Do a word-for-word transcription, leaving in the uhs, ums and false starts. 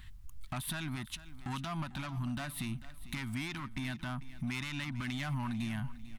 ਅਸਲ ਵਿੱਚ ਉਹਦਾ ਮਤਲਬ ਹੁੰਦਾ ਸੀ ਕਿ ਵੀਹ ਰੋਟੀਆਂ ਤਾਂ ਮੇਰੇ ਲਈ ਬਣੀਆਂ ਹੋਣਗੀਆਂ